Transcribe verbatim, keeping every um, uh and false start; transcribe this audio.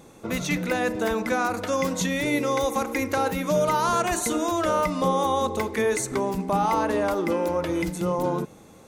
Bicicletta è un cartoncino, far finta di volare su una moto che scompare all'orizzonte.